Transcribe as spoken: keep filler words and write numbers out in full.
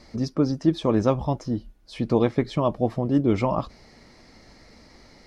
Dispositif sur les apprentis, suite aux réflexions approfondies de Jean Arthuis.